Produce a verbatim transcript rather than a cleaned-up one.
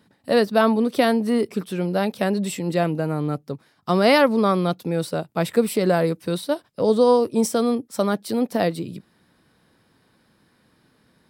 Evet, ben bunu kendi kültürümden, kendi düşüncemden anlattım. Ama eğer bunu anlatmıyorsa, başka bir şeyler yapıyorsa o da o insanın, sanatçının tercihi gibi.